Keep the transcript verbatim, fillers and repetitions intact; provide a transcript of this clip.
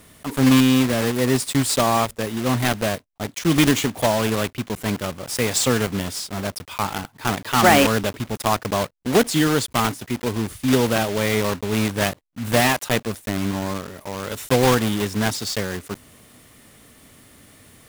for me, that it, it is too soft, that you don't have that like true leadership quality like people think of, uh, say, assertiveness. Uh, that's a po- uh, kind of common right. word that people talk about. What's your response to people who feel that way or believe that that type of thing or, or authority is necessary for